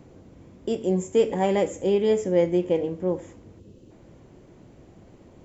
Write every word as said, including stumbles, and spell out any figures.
it instead highlights areas where they can improve